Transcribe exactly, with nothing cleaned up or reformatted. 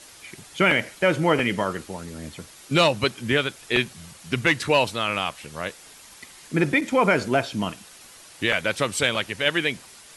So anyway, that was more than you bargained for in your answer. No, but the other, it, the Big twelve is not an option, right? I mean, the Big twelve has less money. Yeah, that's what I'm saying. Like, if everything